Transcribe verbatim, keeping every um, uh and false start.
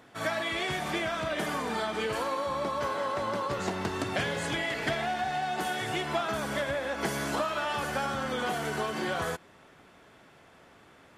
Caricia y un adiós, es ligero equipaje para tan largo viaje.